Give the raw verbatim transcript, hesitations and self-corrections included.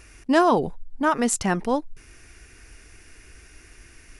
No, not Miss Temple.